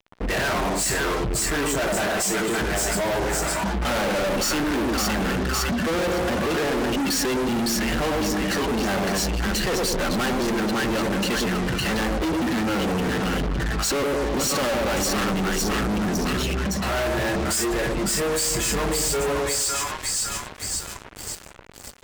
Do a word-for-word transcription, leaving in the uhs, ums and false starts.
down to screenshots I can save my next always. Uh, simply the same way. But I did want to say these helps and cooking habits tips that might be able to mind you in the kitchen, and I think you can learn when you're done. So let's start by starting by starting in the kitchen. Alright, man. See that tips, soaps, soaps.